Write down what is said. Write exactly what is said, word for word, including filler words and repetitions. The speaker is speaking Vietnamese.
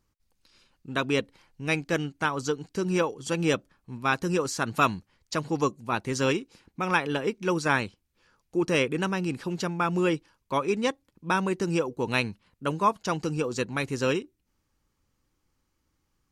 Đặc biệt, ngành cần tạo dựng thương hiệu doanh nghiệp và thương hiệu sản phẩm trong khu vực và thế giới, mang lại lợi ích lâu dài. Cụ thể, đến năm hai nghìn không trăm ba mươi, có ít nhất ba mươi thương hiệu của ngành đóng góp trong thương hiệu dệt may thế giới.